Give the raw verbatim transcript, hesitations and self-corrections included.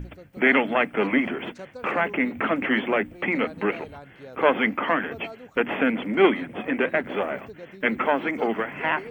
They don't like the leaders, cracking countries like peanut brittle, causing carnage that sends millions into exile, and causing over half